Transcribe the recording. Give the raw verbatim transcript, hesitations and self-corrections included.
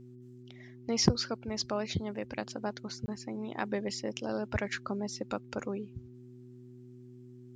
Nejsou schopny společně vypracovat usnesení, aby vysvětlily, proč Komisi podporují.